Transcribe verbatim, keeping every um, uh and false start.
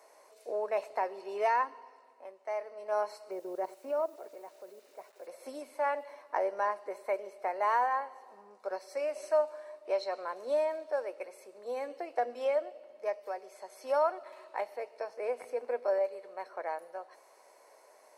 una estabilidad en términos de duración, porque las políticas precisan, además de ser instaladas, un proceso de ayornamiento, de crecimiento y también de actualización a efectos de siempre poder ir mejorando.